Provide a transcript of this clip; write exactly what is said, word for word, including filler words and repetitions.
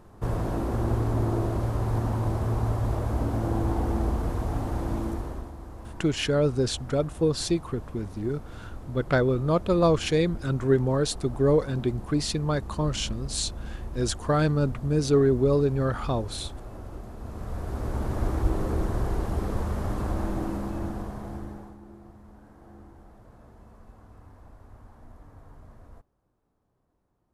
To share this dreadful secret with you, but I will not allow shame and remorse to grow and increase in my conscience, as crime and misery will in your house.